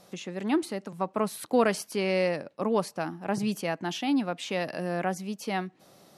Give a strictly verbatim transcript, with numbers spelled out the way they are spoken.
еще вернемся. Это вопрос скорости роста, развития отношений, вообще развития